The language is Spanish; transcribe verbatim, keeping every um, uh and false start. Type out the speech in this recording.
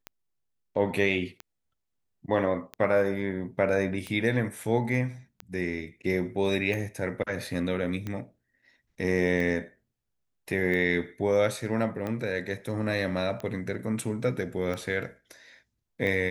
Ok, bueno, para, di- para dirigir el enfoque de qué podrías estar padeciendo ahora mismo, eh, te puedo hacer una pregunta, ya que esto es una llamada por interconsulta, te puedo hacer